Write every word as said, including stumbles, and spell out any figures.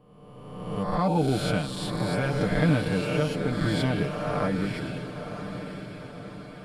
Probable sense that the pennant has just been presented by Richard.